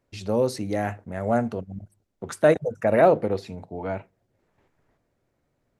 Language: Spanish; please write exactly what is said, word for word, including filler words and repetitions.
dos y ya, me aguanto nomás. Porque está ahí descargado, pero sin jugar.